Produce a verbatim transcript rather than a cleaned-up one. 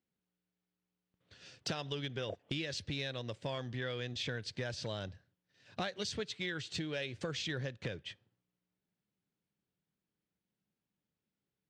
Tom Luganbill, E S P N on the Farm Bureau Insurance Guest Line. All right, let's switch gears to a first-year head coach.